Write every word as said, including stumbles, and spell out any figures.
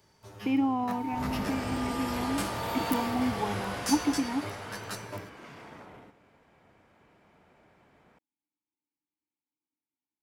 Pero realmente, en mi opinión, estuvo muy bueno. ¿Vos qué opinás?